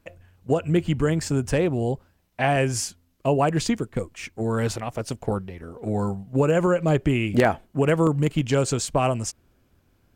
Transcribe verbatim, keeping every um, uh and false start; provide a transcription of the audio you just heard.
what Mickey brings to the table as a wide receiver coach or as an offensive coordinator or whatever it might be. Yeah. Whatever Mickey Joseph's spot on the